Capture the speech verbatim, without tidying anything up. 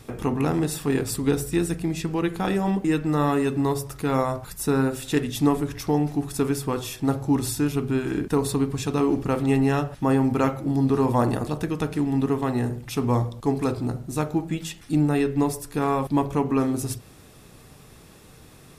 problemy, swoje sugestie, z jakimi się borykają. Jedna jednostka chce wcielić nowych członków, chce wysłać na kursy, żeby te osoby posiadały uprawnienia, mają brak umundurowania. Dlatego takie umundurowanie trzeba kompletne zakupić. Inna jednostka ma problem ze